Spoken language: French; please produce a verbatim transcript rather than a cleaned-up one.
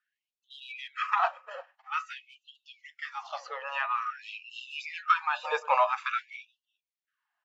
Là, ça m'évoque de quelques autres souvenirs. euh, Je je peux pas imaginer ce qu'on aurait fait là.